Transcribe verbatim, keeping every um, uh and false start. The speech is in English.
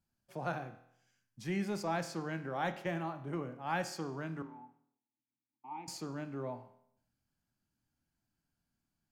flag. Jesus, I surrender. I cannot do it. I surrender all. I surrender all.